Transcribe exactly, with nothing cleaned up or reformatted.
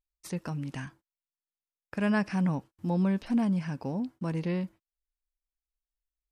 있을 겁니다. 그러나 간혹 몸을 편안히 하고 머리를